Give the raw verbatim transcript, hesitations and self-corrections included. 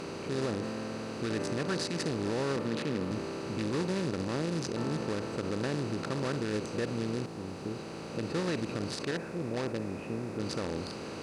Pure Light, with its never-ceasing roar of machinery, bewildering the minds and intellects of the men who come under its deadening influences, until they become scarcely more than machines themselves.